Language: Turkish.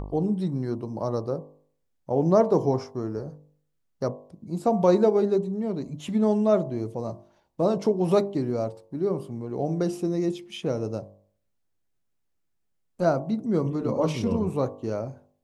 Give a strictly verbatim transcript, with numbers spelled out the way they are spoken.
Onu dinliyordum arada. Ha, onlar da hoş böyle. Ya insan bayıla bayıla dinliyor da iki bin onlar diyor falan. Bana çok uzak geliyor artık biliyor musun? Böyle on beş sene geçmiş ya arada. Ya bilmiyorum böyle Bilmiyorum abi aşırı ya. uzak ya.